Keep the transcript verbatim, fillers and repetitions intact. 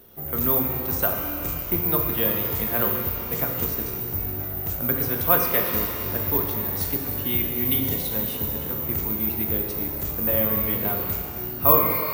from north to south, kicking off the journey in Hanoi, the capital city. And because of a tight schedule, they fortunately had to skip a few unique destinations that people usually go to when they are in Vietnam. However,